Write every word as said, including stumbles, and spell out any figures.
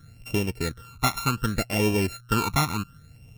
communicate. That's something that I always thought about, and